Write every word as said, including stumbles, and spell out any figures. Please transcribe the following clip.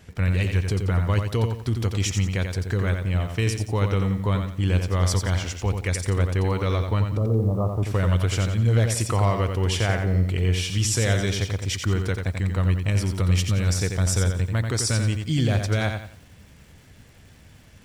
hogy egyre többen vagytok, tudtok is minket követni a Facebook oldalunkon, illetve a szokásos podcast követő oldalakon. De a lényeg az, hogy folyamatosan növekszik a hallgatóságunk, és visszajelzéseket is küldtök nekünk, amit ezúton is nagyon szépen szeretnék megköszönni, illetve